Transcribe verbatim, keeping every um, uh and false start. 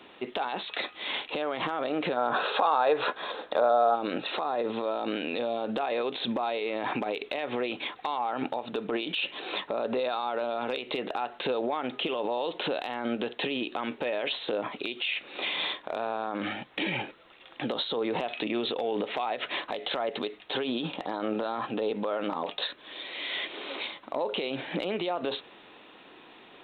the task. Here we're having uh, five um, five um, uh, diodes by uh, by every arm of the bridge. Uh, they are uh, rated at uh, one kilovolt and three amperes uh, each. Um, so you have to use all the five. I tried with three and uh, they burn out. Okay, in the other